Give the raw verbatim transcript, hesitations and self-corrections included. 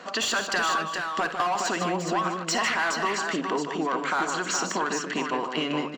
to shut down, but also you want to have those people who are positive, supportive people in